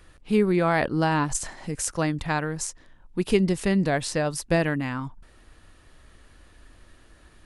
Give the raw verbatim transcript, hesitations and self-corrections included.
"Here we are at last," exclaimed Hatteras. "We can defend ourselves better now."